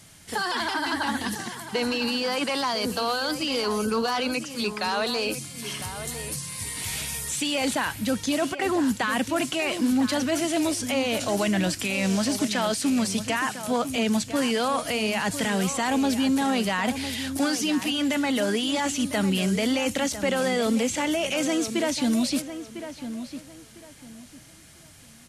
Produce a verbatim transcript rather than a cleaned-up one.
De mi vida y de la de todos y de un lugar inexplicable. Sí, Elsa, yo quiero preguntar porque muchas veces hemos, eh, o bueno, los que hemos escuchado su música, po- hemos podido eh, atravesar o más bien navegar un sinfín de melodías y también de letras, pero ¿de dónde sale esa inspiración musical?